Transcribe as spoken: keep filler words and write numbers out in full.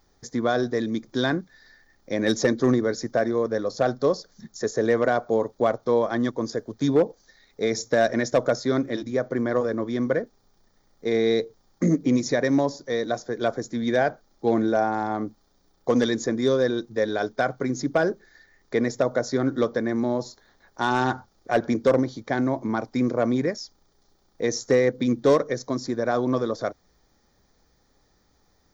Festival del Mictlán en el Centro Universitario de Los Altos. Se celebra por cuarto año consecutivo. Esta, en esta ocasión, el día primero de noviembre, eh, iniciaremos eh, la, la festividad con, la, con el encendido del, del altar principal, que en esta ocasión lo tenemos a, al pintor mexicano Martín Ramírez. Este pintor es considerado uno de los artistas